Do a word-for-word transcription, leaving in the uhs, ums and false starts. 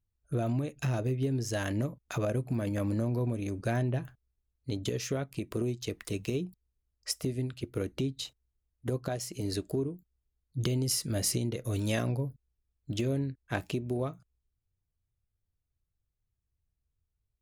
Bamwe aha b'ebyemizaano abarikumanywa munonga omuri Uganda ni Joshua Kiprui Cheptegei, Stephen Kiprotich, Dorcas Inzikuru, Dennis Masinde Onyango, John Akibwa,